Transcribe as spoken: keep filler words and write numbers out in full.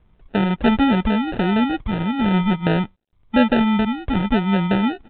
và thông qua hệ thống xử lý nước thải ngoài hoạt động. Bên cạnh đánh thải được nền đá,